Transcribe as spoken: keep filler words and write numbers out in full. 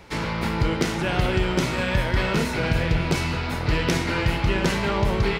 Who can tell you what they're gonna say? You can think you know the